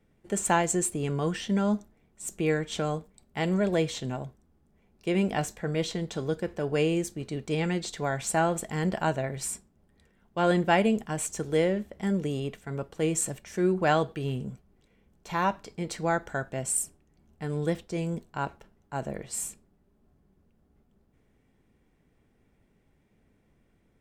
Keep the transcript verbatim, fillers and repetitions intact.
emphasizes the emotional, spiritual, and relational, giving us permission to look at the ways we do damage to ourselves and others, while inviting us to live and lead from a place of true well-being, tapped into our purpose and lifting up others.